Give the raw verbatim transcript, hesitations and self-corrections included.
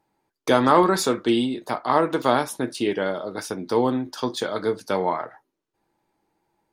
Gan amhras ar bith tá ard a mheas na tíre agus an domhain tuilte agaibh dá bharr.